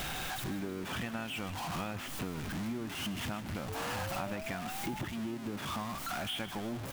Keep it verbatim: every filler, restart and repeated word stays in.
Le freinage reste lui aussi simple avec un étrier de frein à chaque roue